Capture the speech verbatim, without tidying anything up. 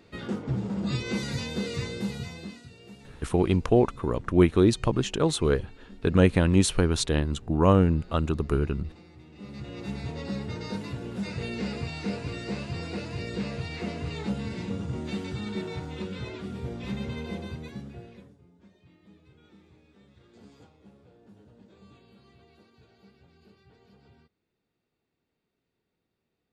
Therefore, import corrupt weeklies published elsewhere that make our newspaper stands groan under the burden.